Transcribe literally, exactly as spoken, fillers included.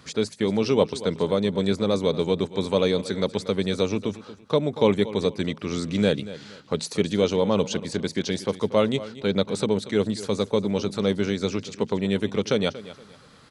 W śledztwie umorzyła postępowanie, bo nie znalazła dowodów pozwalających na postawienie zarzutów komukolwiek poza tymi, którzy zginęli. Choć stwierdziła, że łamano przepisy bezpieczeństwa w kopalni, to jednak osobom z kierownictwa zakładu może co najwyżej zarzucić popełnienie wykroczenia.